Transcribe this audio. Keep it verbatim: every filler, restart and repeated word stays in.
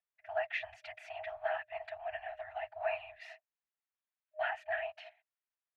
Collections did seem to lap into one another like waves. Last night,